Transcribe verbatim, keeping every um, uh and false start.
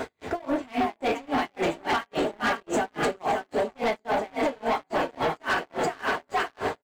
跟我们台在今晚也八点八点消息之后，我们现在知道在这个网上炸炸炸